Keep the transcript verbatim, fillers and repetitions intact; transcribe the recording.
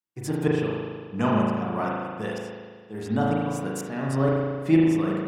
It's official. No one's gonna ride like this. There's nothing else that sounds like, feels like,